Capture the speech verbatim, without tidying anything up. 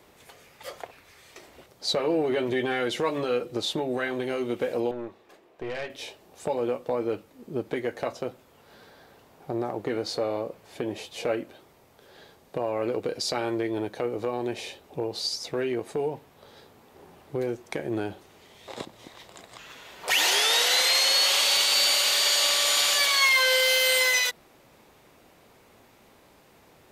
So all we're going to do now is run the, the small rounding over bit along the edge, followed up by the, the bigger cutter, and that will give us our finished shape, bar a little bit of sanding and a coat of varnish, or three or four. We're getting there.